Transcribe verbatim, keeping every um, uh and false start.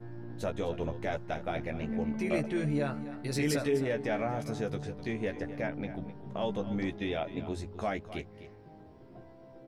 sä oot joutunut käyttämään kaiken niin kuin... Tili tyhjä. Ja tili sä... tyhjät ja rahastosijoitukset tyhjät ja kä- niin kuin autot myyty ja niin kuin kaikki.